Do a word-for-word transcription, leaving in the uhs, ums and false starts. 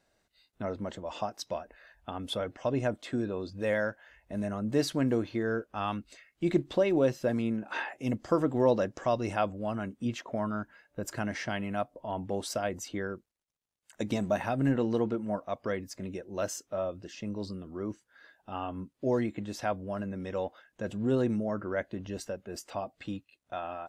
not as much of a hot spot. Um, so I'd probably have two of those there. And then on this window here, um, you could play with, I mean, in a perfect world, I'd probably have one on each corner that's kind of shining up on both sides here. Again, by having it a little bit more upright, it's going to get less of the shingles in the roof. Um, or you could just have one in the middle that's really more directed just at this top peak uh,